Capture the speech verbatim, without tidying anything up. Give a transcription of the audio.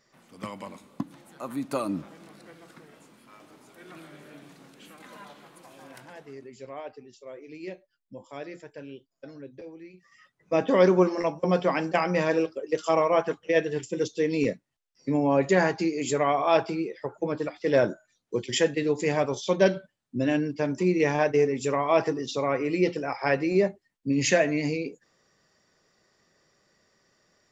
תודה רבה לך. אביטן. هذه الإجراءات الإسرائيلية مخالفة للقانون الدولي وتعرب المنظمة عن دعمها لقرارات القيادة الفلسطينية في مواجهة إجراءات حكومة الاحتلال، وتشدد في هذا الصدد من أن تنفيذ هذه الإجراءات الإسرائيلية الأحادية من شأنه